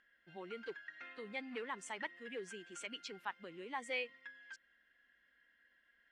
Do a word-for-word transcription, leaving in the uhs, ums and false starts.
Hồ liên tục, tù nhân nếu làm sai bất cứ điều gì thì sẽ bị trừng phạt bởi lưới laser.